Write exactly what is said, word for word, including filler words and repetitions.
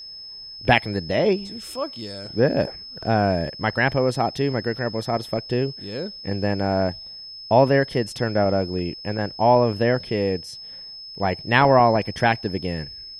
Back in the day. Dude, fuck yeah. Yeah. Uh, my grandpa was hot too. My great-grandpa was hot as fuck too. Yeah. And then uh, all their kids turned out ugly. And then all of their kids, like, now we're all, like, attractive again.